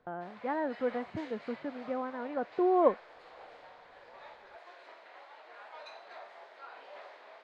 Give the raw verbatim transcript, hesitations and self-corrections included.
Uh, yeah, the production, the social media one, I only got two.